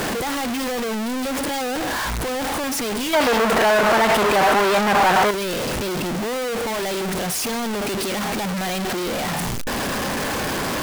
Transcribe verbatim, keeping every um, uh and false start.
necesitas ayuda de un ilustrador, puedes conseguir al ilustrador para que te apoye en la parte de, del dibujo, la ilustración, lo que quieras plasmar en tu idea.